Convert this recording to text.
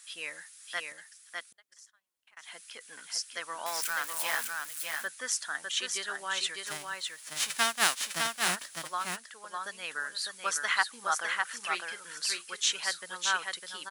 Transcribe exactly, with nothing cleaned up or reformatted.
here, here, that cat had kittens. They were all drawn again. But this time she did a wiser thing. She found out that the cat belonging to one of the neighbors was the happy mother of three kittens, which she had been allowed to keep.